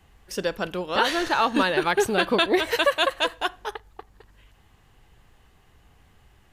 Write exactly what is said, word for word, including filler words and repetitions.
der Pandora. Da sollte auch mal ein Erwachsener gucken.